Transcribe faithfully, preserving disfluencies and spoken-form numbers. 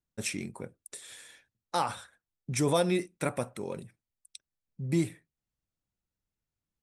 cinque. A. Giovanni Trapattoni. B.